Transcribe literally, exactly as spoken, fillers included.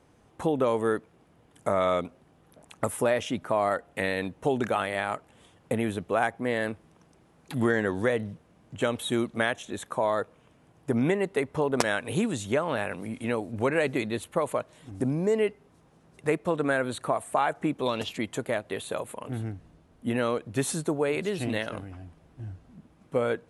pulled over uh, a flashy car and pulled a guy out, and he was a black man wearing a red jumpsuit, matched his car. The minute they pulled him out, and he was yelling at him, you know, what did I do? This profile. Mm-hmm. The minute they pulled him out of his car, five people on the street took out their cell phones. Mm-hmm. You know, this is the way it it's is now. Yeah. But